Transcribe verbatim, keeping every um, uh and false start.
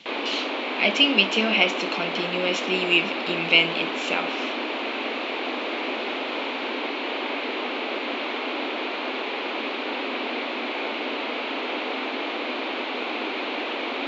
I think retail has to continuously reinvent itself.